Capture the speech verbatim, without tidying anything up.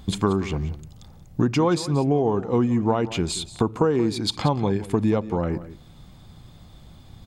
Version. Rejoice in the Lord, O ye righteous, for praise is comely for the upright.